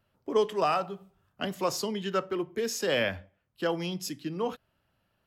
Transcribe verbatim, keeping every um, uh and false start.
Por outro lado, a inflação medida pelo P C E, que é o índice que norteia